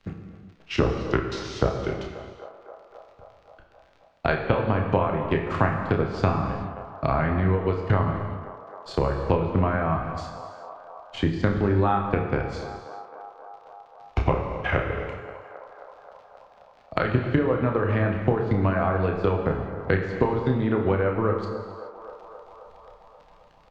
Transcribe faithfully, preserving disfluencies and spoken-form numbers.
Just accept it. I felt my body get cranked to the side. I knew it was coming, so I closed my eyes. She simply laughed at this. Pathetic. I could feel another hand forcing my eyelids open, exposing me to whatever obs-